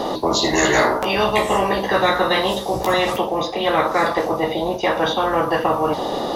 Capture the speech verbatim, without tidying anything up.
consilierea. Eu vă promit că dacă veniți cu proiectul cum scrie la carte cu definiția persoanelor defavorizate,